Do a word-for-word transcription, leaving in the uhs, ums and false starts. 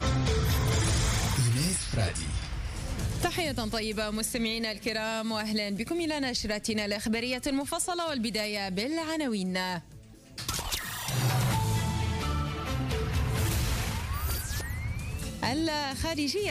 إيناس فرادي. تحية طيبة مستمعينا الكرام وأهلا بكم إلى نشرتنا الإخبارية المفصلة، والبداية بالعناوين. الخارجية